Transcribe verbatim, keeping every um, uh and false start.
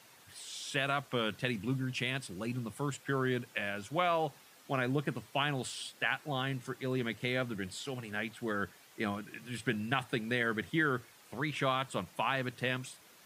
set up uh, Teddy Bluger chance late in the first period as well. When I look at the final stat line for Ilya Mikheyev, there have been so many nights where, you know, there's been nothing there. But here, three shots on five attempts,